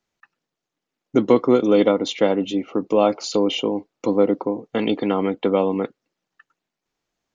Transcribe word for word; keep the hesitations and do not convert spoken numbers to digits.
The booklet laid out a strategy for black social, political, and economic development.